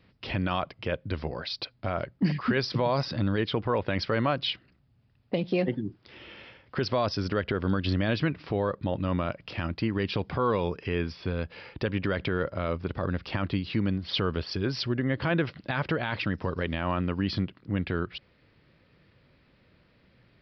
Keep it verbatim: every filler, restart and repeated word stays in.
cannot get divorced. Uh, Chris Voss and Rachel Pearl, thanks very much. Thank you. Thank you. Chris Voss is the Director of Emergency Management for Multnomah County. Rachel Pearl is the Deputy Director of the Department of County Human Services. We're doing a kind of after-action report right now on the recent winter